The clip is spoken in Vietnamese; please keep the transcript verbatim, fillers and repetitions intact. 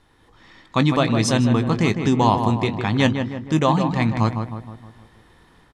Có như vậy người dân mới có thể từ bỏ phương tiện cá nhân, từ đó hình thành thói